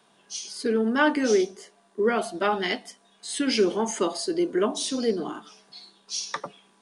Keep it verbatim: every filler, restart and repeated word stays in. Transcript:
Selon Marguerite Ross Barnett, ce jeu renforce des blancs sur des noirs.